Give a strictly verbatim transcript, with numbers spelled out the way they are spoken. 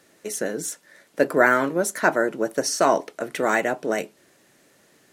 The ground was covered with the salt of dried-up lakes.